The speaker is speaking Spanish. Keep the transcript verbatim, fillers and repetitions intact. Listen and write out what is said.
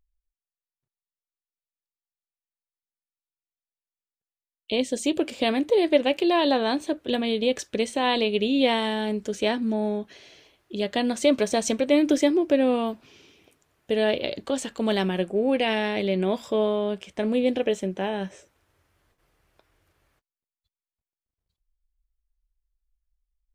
Eso sí, porque generalmente es verdad que la, la danza, la mayoría expresa alegría, entusiasmo, y acá no siempre, o sea, siempre tiene entusiasmo, pero, pero hay eh, cosas como la amargura, el enojo, que están muy bien representadas.